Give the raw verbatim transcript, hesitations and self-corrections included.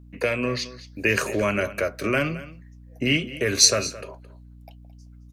de Juanacatlán y El Salto.